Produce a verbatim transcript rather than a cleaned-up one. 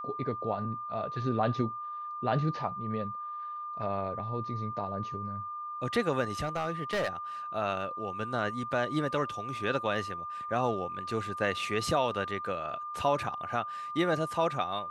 一个馆呃就是篮球篮球场里面，呃然后进行打篮球呢？哦，这个问题相当于是这样，呃，我们呢一般因为都是同学的关系嘛，然后我们就是在学校的这个操场上，因为它操场